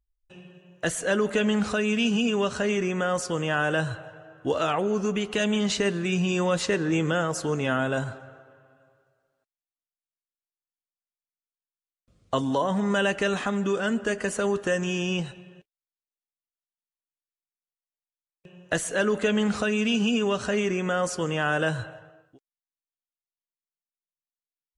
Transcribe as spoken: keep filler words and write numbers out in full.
أسألك من خيره وخير ما صنع له، وأعوذ بك من شره وشر ما صنع له. اللهم لك الحمد أنت كسوتنيه. أسألك من خيره وخير ما صنع له،